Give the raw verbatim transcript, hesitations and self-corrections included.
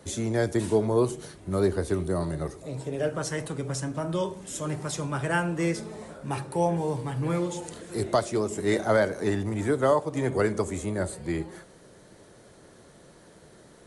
Piscina, estén cómodos, no deja de ser un tema menor. En general pasa esto que pasa en Pando, son espacios más grandes, más cómodos, más nuevos. Espacios, eh, a ver, el Ministerio de Trabajo tiene cuarenta oficinas de